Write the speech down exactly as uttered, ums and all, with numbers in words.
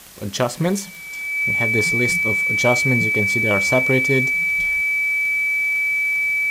adjustments. We have this list of adjustments. You can see they are separated.